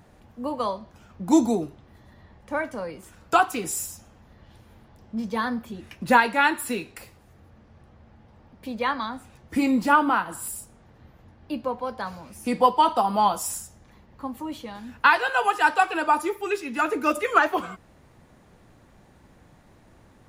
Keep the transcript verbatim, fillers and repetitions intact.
Google. Google. Tortoise. Tortoise. Gigantic. Gigantic. Pyjamas. Pyjamas. Hippopotamus. Hippopotamus. Confusion. I don't know what you are talking about, you foolish idiotic goat. Give me my phone.